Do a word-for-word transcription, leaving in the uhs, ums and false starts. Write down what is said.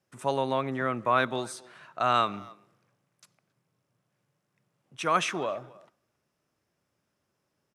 Follow along in your own Bibles. Um, Joshua